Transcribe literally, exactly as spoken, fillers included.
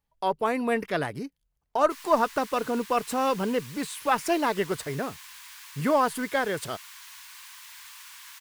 अपोइन्टमेन्टका लागि अर्को हप्ता पर्खनुपर्छ भन्ने विश्वासै लागेको छैन। यो अस्वीकार्य छ।